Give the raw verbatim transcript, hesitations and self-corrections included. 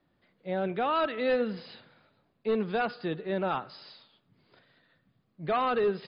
And God is invested in us. God is